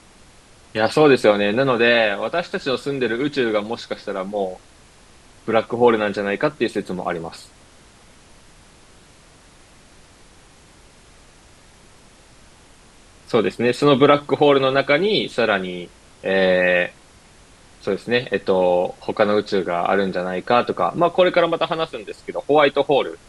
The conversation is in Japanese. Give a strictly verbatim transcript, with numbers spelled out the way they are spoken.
いや、そうですよね。なので、私たちの住んでる宇宙がもしかしたらもうブラックホールなんじゃないかっていう説もあります。そうですね。そのブラックホールの中に、さらに、えー、そうですね。えっと、他の宇宙があるんじゃないかとか、まあ、これからまた話すんですけど、ホワイトホール。